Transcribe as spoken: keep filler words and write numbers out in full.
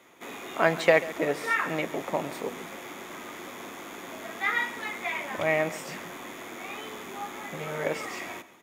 uncheck this nipple console. Lanced and the rest.